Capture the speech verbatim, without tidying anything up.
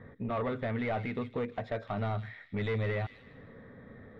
Normal family आती तो उसको एक अच्छा खाना मिले मेरे यहाँ।